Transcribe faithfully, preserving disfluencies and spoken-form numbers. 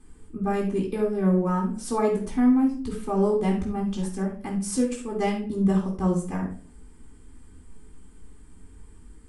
by the earlier one, so I determined to follow them to Manchester and search for them in the hotels there.